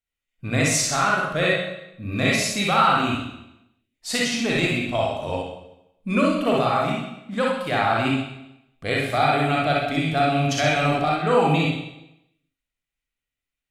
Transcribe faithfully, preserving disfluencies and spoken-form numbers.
né scarpe né stivali. Se ci vedevi poco, non trovavi gli occhiali. Per fare una partita non c'erano palloni.